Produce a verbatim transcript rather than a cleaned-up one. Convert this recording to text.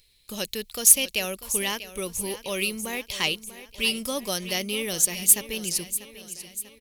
ঘটোৎকচে তেওঁৰ খুৰাক প্ৰভু অৰিম্বাৰ ঠাইত প্ৰিংগগণ্ডানীৰ ৰজা হিচাপে নিযুক্ত